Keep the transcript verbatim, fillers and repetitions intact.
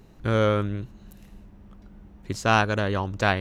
เออพิซซ่าก็ได้ยอมใจ